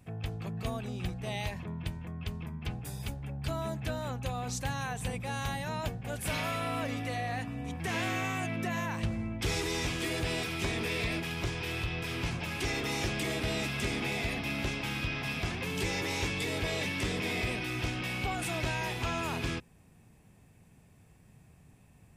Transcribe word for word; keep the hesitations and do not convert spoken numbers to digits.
ここにいて混沌とした世界を覗いていたんだ。君君君君君君君君